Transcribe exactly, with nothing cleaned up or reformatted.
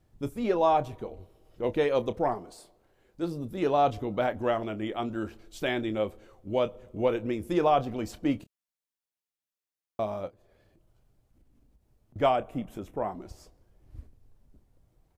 the theological, okay, of the promise. This is the theological background and the understanding of what, what it means. Theologically speaking, uh, God keeps his promise.